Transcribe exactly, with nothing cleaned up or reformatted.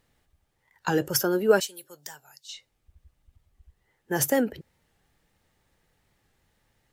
ale postanowiła się nie poddawać. Następnie